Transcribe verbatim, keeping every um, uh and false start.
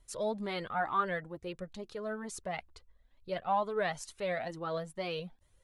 Old men are honored with a particular respect, yet all the rest fare as well as they.